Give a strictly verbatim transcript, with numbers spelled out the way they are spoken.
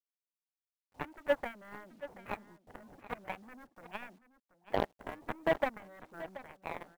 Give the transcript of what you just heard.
한국에서는 지난 이천십칠 년 하루 동안 몇 천 삼백 원 원을 보유했다가